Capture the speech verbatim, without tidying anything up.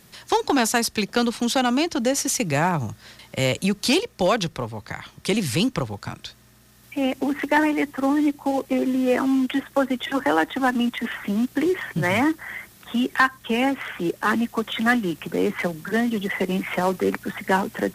Vamos começar explicando o funcionamento desse cigarro é, e o que ele pode provocar, o que ele vem provocando. É, o cigarro eletrônico, ele é um dispositivo relativamente simples, uhum. né? Que aquece a nicotina líquida. Esse é o grande diferencial dele para o cigarro tradicional.